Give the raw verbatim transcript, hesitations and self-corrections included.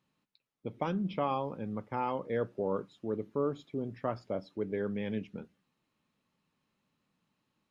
The Funchal and Macau airports were the first to entrust us with their management.